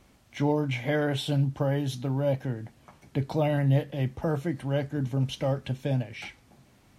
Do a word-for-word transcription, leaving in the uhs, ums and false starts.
George Harrison praised the record, declaring it a perfect record from start to finish.